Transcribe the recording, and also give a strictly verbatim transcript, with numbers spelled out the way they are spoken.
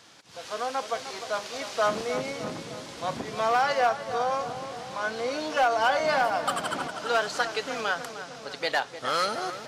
Karena pakai hitam-hitam nih, mapi malayat kok meninggal ayah. Lu harus sakit nih mah, berarti beda. Hah?